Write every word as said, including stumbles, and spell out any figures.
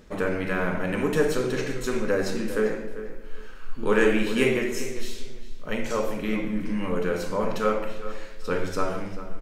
Und dann wieder meine Mutter zur Unterstützung oder als Hilfe. Oder wie hier jetzt einkaufen gehen üben oder Smalltalk, solche Sachen.